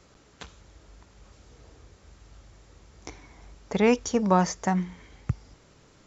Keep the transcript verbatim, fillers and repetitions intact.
треки баста